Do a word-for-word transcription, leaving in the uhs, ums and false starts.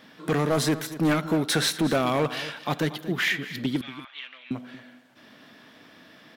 prorazit nějakou cestu dál a teď už zbývá jenom